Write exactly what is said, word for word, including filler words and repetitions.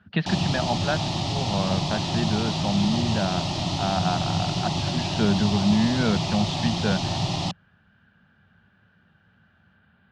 Qu'est-ce que tu mets en place pour, heu, passer de cent mille à à à à plus, heu, de revenus, heu, puis ensuite, heu